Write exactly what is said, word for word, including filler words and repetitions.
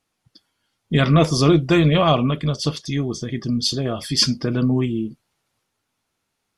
Yerna teẓriḍ d ayen yuɛren akken ad tafeḍ yiwet ad ak-d-temmeslay ɣef yisental am wiyi.